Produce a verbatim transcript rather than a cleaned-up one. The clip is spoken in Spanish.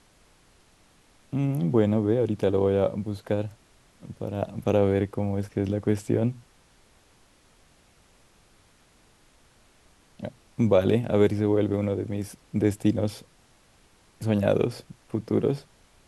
Mm, bueno, ve, ahorita lo voy a buscar para, para ver cómo es que es la cuestión. Ah, vale, a ver si se vuelve uno de mis destinos soñados futuros.